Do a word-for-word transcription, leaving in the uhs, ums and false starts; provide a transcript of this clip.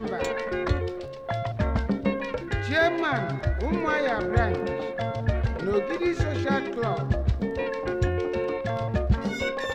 Chairman Umuahia Branch, Nogidi Social Club,